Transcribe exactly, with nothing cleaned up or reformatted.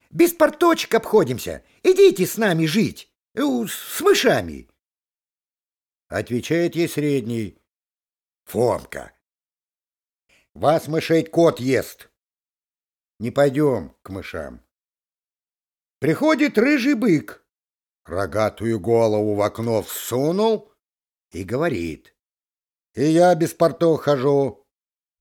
Без порточек обходимся. Идите с нами жить. С мышами. Отвечает ей средний. Фомка, вас мышей кот ест. Не пойдем к мышам. Приходит рыжий бык. Рогатую голову в окно всунул и говорит. И я без портов хожу.